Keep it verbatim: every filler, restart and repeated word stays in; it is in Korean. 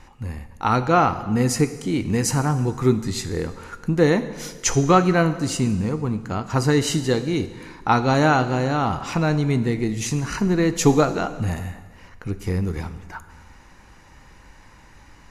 네, 아가, 내 새끼, 내 사랑 뭐 그런 뜻이래요. 근데 조각이라는 뜻이 있네요. 보니까 가사의 시작이 아가야 아가야 하나님이 내게 주신 하늘의 조각아. 네, 그렇게 노래합니다.